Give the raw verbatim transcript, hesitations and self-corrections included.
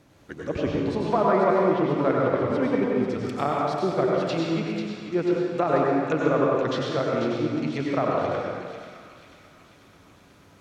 Na przykład to są dwa najłatwiejsze popularne są i kobietnicy, a w spółkach trzcinowych jest dalej Eldorado, Krzyżka i, i, i jest prawo.